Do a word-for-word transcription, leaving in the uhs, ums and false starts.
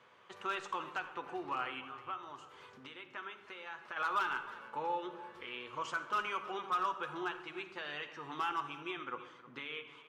Esto es Contacto Cuba y nos vamos directamente hasta La Habana con eh, José Antonio Pompa López, un activista de derechos humanos y miembro de